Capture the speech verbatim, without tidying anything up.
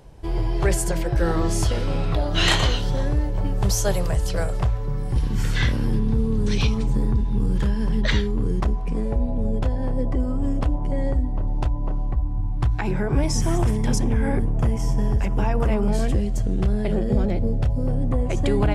Wrists are for girls. I'm slitting my throat. I hurt myself, it doesn't hurt. I buy what I want, I don't want it. I do what I